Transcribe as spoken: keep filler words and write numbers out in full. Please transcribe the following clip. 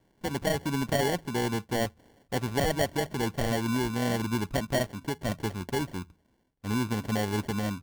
in the car seat in the car yesterday that, uh, at his ride back yesterday, Tyler, when you were able to do the punt, pass, and kick competition with Casey, and he was going to come over, he said, man,